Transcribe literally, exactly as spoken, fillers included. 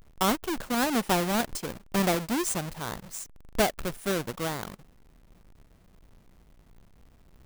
I can climb if I want to, and I do sometimes, but prefer the ground.